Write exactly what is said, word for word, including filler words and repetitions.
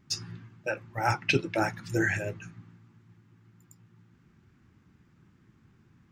that wrap to the back of their head.